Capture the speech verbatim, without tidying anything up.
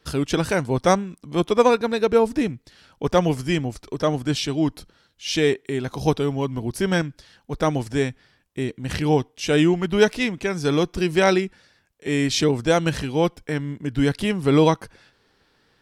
אחריות שלכם, ואותם, ואותו דבר גם לגבי עובדים. אותם עובדים, אותם עובדי שירות שלקוחות היו מאוד מרוצים מהם, אותם עובדי אה, מחירות שהיו מדויקים, כן? זה לא טריוויאלי אה, שעובדי המחירות הם מדויקים ולא רק